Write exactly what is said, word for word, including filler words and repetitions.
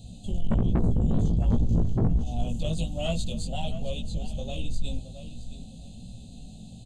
Uh, it doesn't rust, it's lightweight, so it's the latest in